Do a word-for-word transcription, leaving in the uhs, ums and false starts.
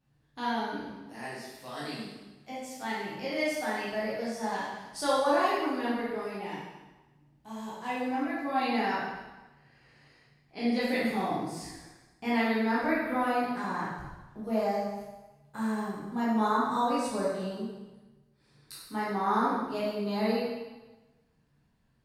Um That is funny. It's funny. It is funny, but it was, uh so what I remember growing up, uh, I remember growing up in different homes, and I remember growing up with, um, my mom always working, my mom getting married